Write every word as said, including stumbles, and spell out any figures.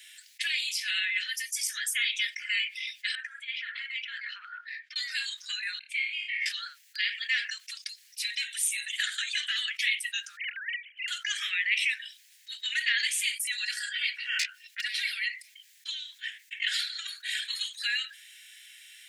转一圈，然后就继续往下一站开，然后中间上拍拍照就好了。多亏我朋友坚定地说，来摩纳哥不赌绝对不行，然后又把我拽进了赌场。然后更好玩的是，我我们拿了现金，我就很害怕，我就怕有人偷，然后我和我朋友。